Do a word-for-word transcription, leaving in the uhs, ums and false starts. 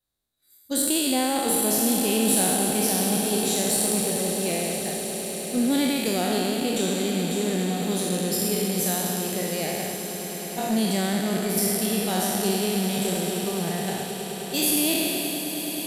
उसके अलावा उस बस में कई मुसाफिरों के सामने एक शख्स को भी कत्ल किया गया था। उन्होंने भी गवाही दी कि चौधरी मुजीबुर रहमान को ज़बरदस्ती अपने साथ लेकर गया था। अपनी जान और इज्जत की हिफाजत के लिए उन्होंने चौधरी को मारा था। इसलिए